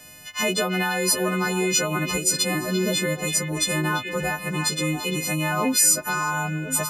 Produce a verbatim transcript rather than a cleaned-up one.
Hey Domino's, order my usual and a pizza turn, literally a pizza will turn up without having to do anything else. Um,